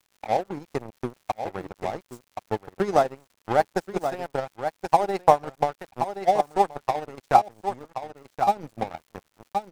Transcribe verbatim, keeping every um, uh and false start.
all week and include operating lights, free lighting, breakfast with Santa, holiday farmers market, holiday farmers market, holiday shopping, holiday shopping, tons more activities, tons